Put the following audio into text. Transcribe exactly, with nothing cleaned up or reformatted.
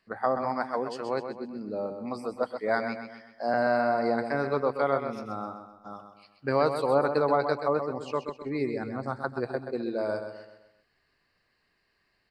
بيحاول ان هو ما يحولش هوايته دي لمصدر دخل يعني. آه يعني في ناس بدأوا فعلا آه بهوايات صغيرة كده، وبعد كده اتحولت لمشروع كبير. يعني مثلا حد بيحب ال